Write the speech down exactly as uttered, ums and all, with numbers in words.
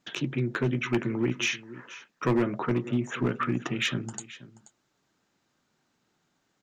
keeping college within reach, program quality through accreditation.